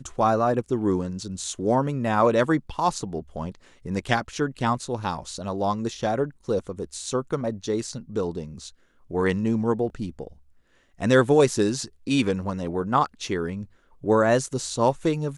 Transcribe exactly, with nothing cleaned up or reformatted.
twilight of the ruins and swarming now at every possible point in the captured council house and along the shattered cliff of its circum-adjacent buildings, were innumerable people, and their voices, even when they were not cheering, were as the soughing of